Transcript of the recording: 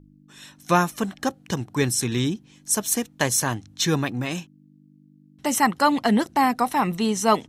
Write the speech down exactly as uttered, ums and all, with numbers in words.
và phân cấp thẩm quyền xử lý, sắp xếp tài sản chưa mạnh mẽ. Tài sản công ở nước ta có phạm vi rộng